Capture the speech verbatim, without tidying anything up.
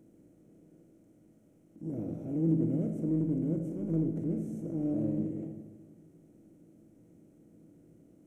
Ja, hallo liebe Nerds, hallo liebe Nerds, hallo Chris. Ähm,